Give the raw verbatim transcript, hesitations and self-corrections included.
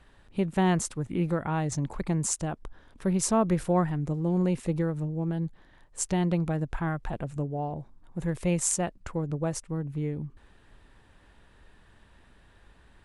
He advanced with eager eyes and quickened step, for he saw before him the lonely figure of a woman standing by the parapet of the wall, with her face set toward the westward view.